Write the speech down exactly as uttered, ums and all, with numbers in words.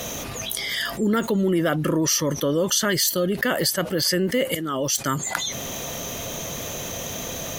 Una comunidad ruso-ortodoxa histórica está presente en Aosta.